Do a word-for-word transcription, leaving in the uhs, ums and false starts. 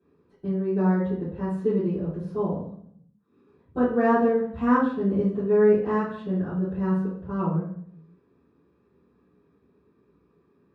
in regard to the passivity of the soul, but rather passion is the very action of the passive power.